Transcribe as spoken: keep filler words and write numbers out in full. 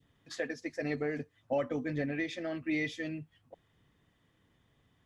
statistics enabled or token generation on creation,